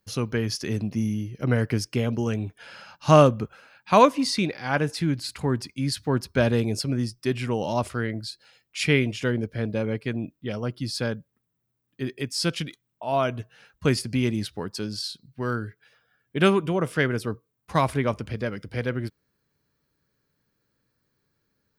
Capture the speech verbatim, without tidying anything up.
also based in the America's gambling hub. How have you seen attitudes towards esports betting and some of these digital offerings change during the pandemic? And yeah, like you said, it, it's such an odd place to be in esports, as we're, we don't, don't want to frame it as we're profiting off the pandemic. The pandemic is